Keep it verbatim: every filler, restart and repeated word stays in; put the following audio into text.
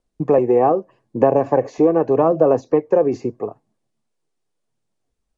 exemple ideal de refracció natural de l'espectre visible.